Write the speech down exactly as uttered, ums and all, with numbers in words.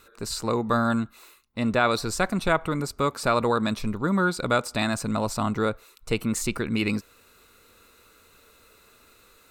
the slow burn. In Davos' second chapter in this book, Salladhor mentioned rumors about Stannis and Melisandre taking secret meetings.